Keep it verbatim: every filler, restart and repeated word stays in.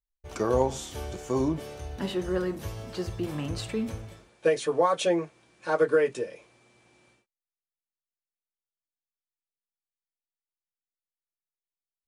Girls, the food. I should really just be mainstream. Thanks for watching. Have a great day.